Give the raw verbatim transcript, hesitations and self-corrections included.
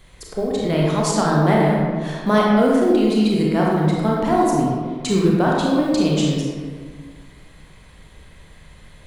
Sport in a hostile manner, my oath and duty to the government compels me to rebut your intentions